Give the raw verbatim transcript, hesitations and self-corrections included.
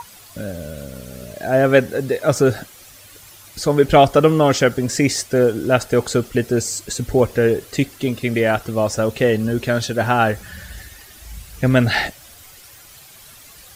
Uh, jag vet, det, alltså som vi pratade om Norrköping sist, läste jag också upp lite supportertycken kring det, att det var så här, okej, okay, nu kanske det här, ja men